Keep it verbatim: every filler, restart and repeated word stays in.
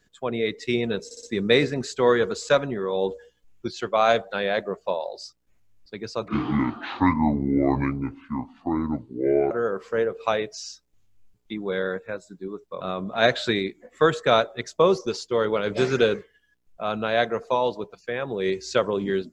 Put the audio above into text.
twenty eighteen. It's the amazing story of a seven-year-old who survived Niagara Falls. So I guess I'll give you a trigger warning if you're afraid of water or afraid of heights. Beware, it has to do with both. Um, I actually first got exposed to this story when I visited uh, Niagara Falls with the family several years